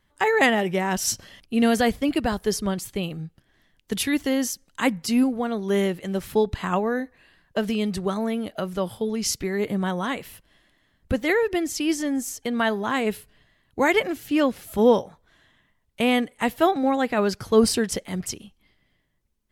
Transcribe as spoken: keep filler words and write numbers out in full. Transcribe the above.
I ran out of gas. You know, as I think about this month's theme, the truth is, I do want to live in the full power of the indwelling of the Holy Spirit in my life. But there have been seasons in my life where I didn't feel full, and I felt more like I was closer to empty.